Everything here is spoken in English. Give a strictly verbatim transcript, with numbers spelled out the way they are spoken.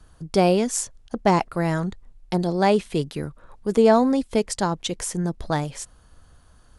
A dais, a background, and a lay figure were the only fixed objects in the place.